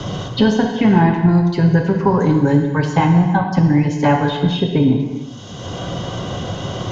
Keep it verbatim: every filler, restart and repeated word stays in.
Joseph Cunard moved to Liverpool, England, where Samuel helped him re-establish his shipping.